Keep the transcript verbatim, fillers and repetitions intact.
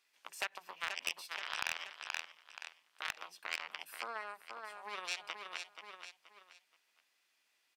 except for decades ago. That was great. Fur was really, really, really, really.